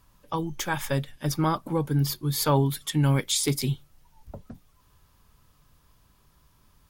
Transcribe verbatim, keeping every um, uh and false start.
Old Trafford as Mark Robins was sold to Norwich City.